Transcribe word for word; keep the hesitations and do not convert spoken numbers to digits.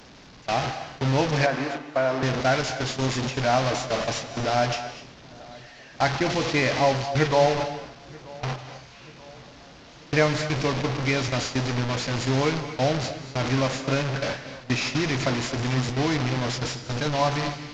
tá? O novo realismo para livrar as pessoas e tirá-las da passividade. Aqui eu vou ter Alves Redol. Ele é um escritor português nascido em mil novecentos e onze, na Vila Franca de Xira, e falecido em Lisboa em mil novecentos e setenta e nove.